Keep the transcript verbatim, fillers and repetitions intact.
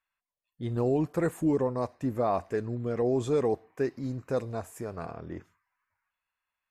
Inoltre furono attivate numerose rotte internazionali.